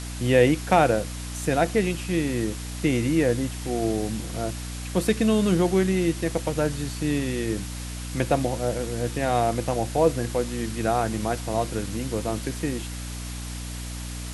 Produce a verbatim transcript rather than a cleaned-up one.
E aí, cara, será que a gente teria ali, tipo. é, tipo, eu sei que no, no jogo ele tem a capacidade de se. Metamor é, é, tem a metamorfose, né? Ele pode virar animais, falar outras línguas, tá? Não sei se